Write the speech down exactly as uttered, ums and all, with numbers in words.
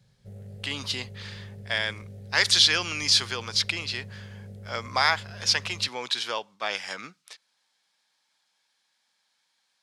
kindje. En hij heeft dus helemaal niet zoveel met zijn kindje. Uh, maar zijn kindje woont dus wel bij hem.